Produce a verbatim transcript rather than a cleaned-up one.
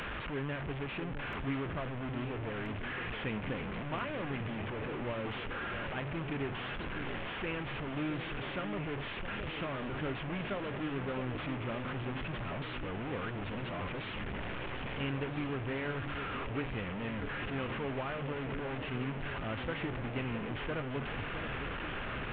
were in that position, we would probably do the very same thing. My only beef with it was, I think that it stands to lose some of its charm because we felt like we were going to John Krasinski's house, where we were, he was in his office, and that we were there with him. And, you know, for a while during quarantine, uh, especially at the beginning, instead of looking